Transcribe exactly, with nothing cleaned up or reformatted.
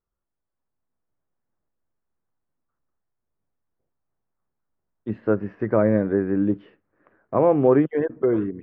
İstatistik aynen rezillik. Ama Mourinho hep böyleymiş.